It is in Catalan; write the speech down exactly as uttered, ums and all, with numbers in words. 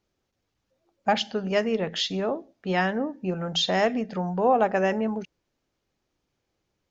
Va estudiar direcció, piano, violoncel i trombó a l'Acadèmia Musical.